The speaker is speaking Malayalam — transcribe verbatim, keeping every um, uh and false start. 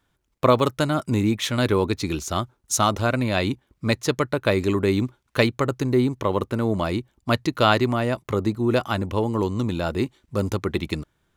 പ്രവർത്തന നിരീക്ഷണ രോഗചികിത്സ സാധാരണയായി മെച്ചപ്പെട്ട കൈകളുടെയും കൈപ്പടത്തിന്റെയും പ്രവർത്തനവുമായി മറ്റ് കാര്യമായ പ്രതികൂല അനുഭവങ്ങളൊന്നുമില്ലാതെ ബന്ധപ്പെട്ടിരിക്കുന്നു.